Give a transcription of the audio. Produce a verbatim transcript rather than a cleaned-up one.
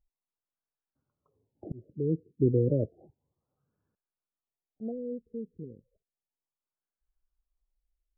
Christmas mudarat. Merry Christmas.